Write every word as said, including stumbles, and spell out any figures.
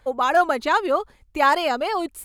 ઉબાળો મચાવ્યો ત્યારે અમે ઉત્સાહિત